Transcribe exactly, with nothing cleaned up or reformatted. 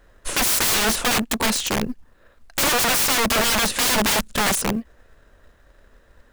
satisfied the question. I was so that I was very bad person.